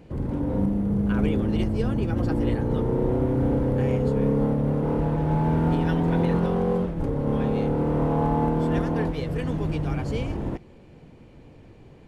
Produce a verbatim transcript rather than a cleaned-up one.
Abrimos dirección y vamos acelerando. Eso es. Y vamos cambiando. Muy bien. Pues levanto el pie, freno un poquito ahora sí.